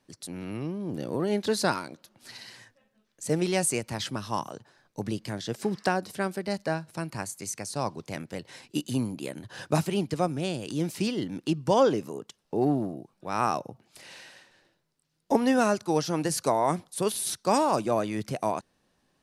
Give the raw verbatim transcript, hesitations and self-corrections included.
Mm, det vore intressant. Sen vill jag se Taj Mahal och bli kanske fotad framför detta fantastiska sagotempel i Indien. Varför inte vara med i en film i Bollywood? Oh, wow. Om nu allt går som det ska, så ska jag ju teater.